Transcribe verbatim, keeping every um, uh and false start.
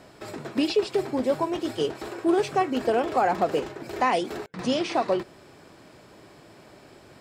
বিশিষ্ট পুজো কমিটিকে পুরস্কার বিতরণ করা হবে। তাই যে সকল